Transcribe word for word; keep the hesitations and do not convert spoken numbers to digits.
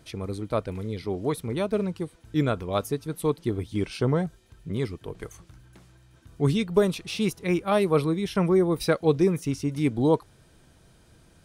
кращими результатами, ніж у восьмиядерників, і на двадцять відсотків гіршими, ніж у топів. У Geekbench шість ей ай важливішим виявився один сі сі ді блок